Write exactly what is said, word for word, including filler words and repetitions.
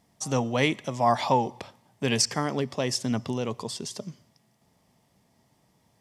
the weight of our hope that is currently placed in a political system.